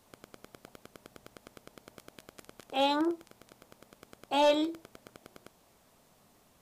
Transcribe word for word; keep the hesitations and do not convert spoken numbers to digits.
en, el,